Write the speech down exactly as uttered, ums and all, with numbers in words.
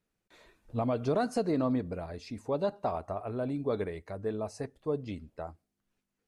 La maggioranza dei nomi ebraici fu adattata alla lingua greca della Septuaginta.